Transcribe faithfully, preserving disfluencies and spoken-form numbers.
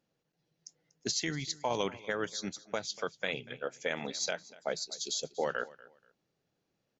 The series followed Harrison's quest for fame and her family's sacrifices to support her.